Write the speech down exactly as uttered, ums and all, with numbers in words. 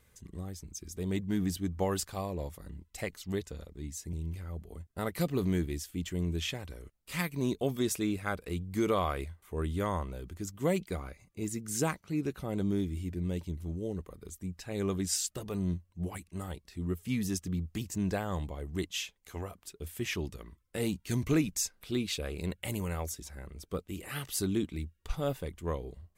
licenses. They made movies with Boris Karloff and Tex Ritter, the singing cowboy, and a couple of movies featuring The Shadow. Cagney obviously had a good eye for a yarn, though, because Great Guy is exactly the kind of movie he'd been making for Warner Brothers, the tale of his stubborn white knight who refuses to be beaten down by rich, corrupt officialdom. A complete cliche in anyone else's hands, but the absolutely perfect role